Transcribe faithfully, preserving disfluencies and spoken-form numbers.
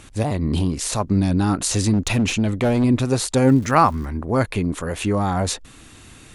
Then he suddenly announced his intention of going into the Stone Drum and working for a few hours.